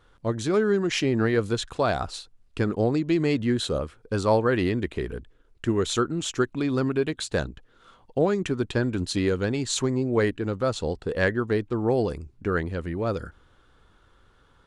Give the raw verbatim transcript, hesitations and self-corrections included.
Auxiliary machinery of this class can only be made use of, as already indicated, to a certain strictly limited extent, owing to the tendency of any swinging weight in a vessel to aggravate the rolling during heavy weather.